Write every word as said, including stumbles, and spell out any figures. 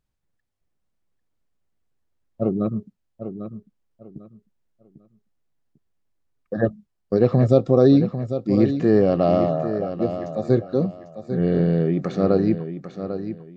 Claro, claro, claro, claro, claro, claro, claro, claro. Bueno, podrías comenzar por Podrías ahí comenzar e por ahí irte a e la, irte a a la la, Rioja, que está a cerca, la que está cerca, eh, y pasar allí. eh, y pasar allí